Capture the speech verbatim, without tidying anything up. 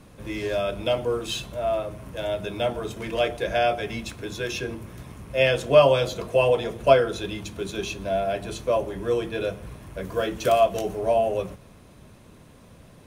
The uh, numbers, uh, uh, the numbers we like to have at each position, as well as the quality of players at each position. Uh, I just felt we really did a, a great job overall of